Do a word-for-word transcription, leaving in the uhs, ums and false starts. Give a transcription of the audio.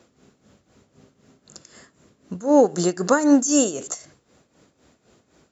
бублик бандит